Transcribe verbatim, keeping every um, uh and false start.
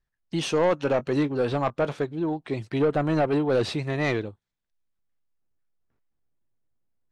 Hizo otra película que se llama Perfect Blue, que inspiró también la película El Cisne Negro.